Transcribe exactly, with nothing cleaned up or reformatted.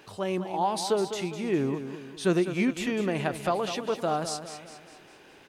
claim also to you, so that you too may have fellowship with us.